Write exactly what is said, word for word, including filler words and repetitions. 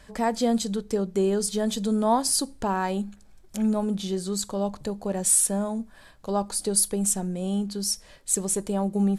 Colocar diante do teu Deus, diante do nosso Pai, em nome de Jesus, coloca o teu coração, coloca os teus pensamentos. Se você tem alguma